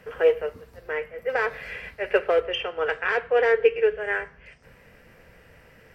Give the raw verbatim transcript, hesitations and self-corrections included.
های احساسات مرکزی و ارتفاعات شمال غرب بارندگی رو دارن.